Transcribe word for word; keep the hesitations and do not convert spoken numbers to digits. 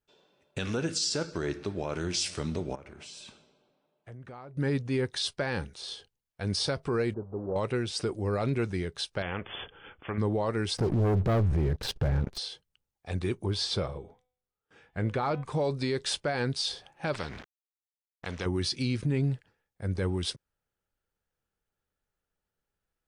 and let it separate the waters from the waters. And God made the expanse, and separated the waters that were under the expanse from the waters that were above the expanse. And it was so. And God called the expanse heaven. And there was evening, and there was